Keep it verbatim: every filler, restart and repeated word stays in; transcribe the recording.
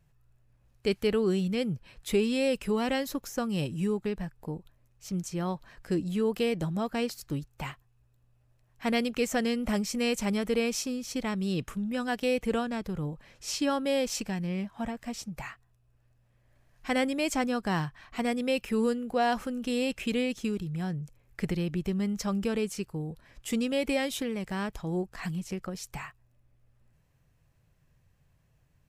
때때로 의인은 죄의 교활한 속성에 유혹을 받고 심지어 그 유혹에 넘어갈 수도 있다. 하나님께서는 당신의 자녀들의 신실함이 분명하게 드러나도록 시험의 시간을 허락하신다. 하나님의 자녀가 하나님의 교훈과 훈계에 귀를 기울이면 그들의 믿음은 정결해지고 주님에 대한 신뢰가 더욱 강해질 것이다.